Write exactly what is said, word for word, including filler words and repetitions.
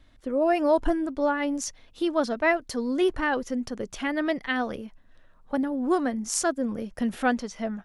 Throwing open the blinds, he was about to leap out into the tenement alley when a woman suddenly confronted him.